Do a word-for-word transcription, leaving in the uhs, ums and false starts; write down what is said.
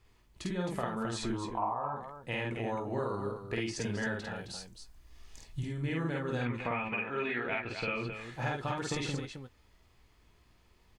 two young farmers who are and or were based in the Maritimes. You may remember them from an earlier episode. I had a conversation with